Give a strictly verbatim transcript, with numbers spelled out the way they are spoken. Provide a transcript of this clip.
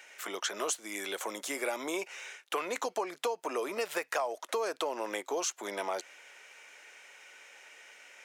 Φιλοξενώ στη τηλεφωνική γραμμή τον Νίκο Πολιτόπουλο. Είναι δεκαοκτώ ετών ο Νίκος που είναι μαζί.